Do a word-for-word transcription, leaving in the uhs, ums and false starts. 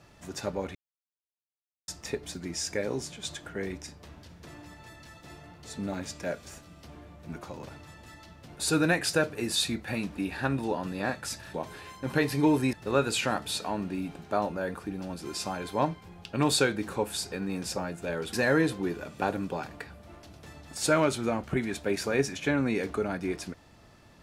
the tabard tips of these scales just to create some nice depth in the colour. So the next step is to paint the handle on the axe. Well, I'm painting all the, the leather straps on the belt there, including the ones at the side as well, and also the cuffs in the insides there as well. Areas with a bad and black. So as with our previous base layers, it's generally a good idea to